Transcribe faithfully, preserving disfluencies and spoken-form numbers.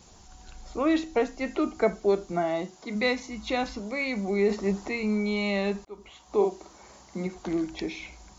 Слышь, проститутка потная, тебя сейчас выебу, если ты не топ-стоп не включишь.